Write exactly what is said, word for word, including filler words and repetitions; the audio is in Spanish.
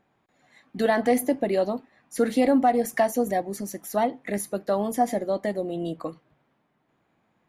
Durante este período, surgieron varios casos de abuso sexual respecto a un sacerdote dominico.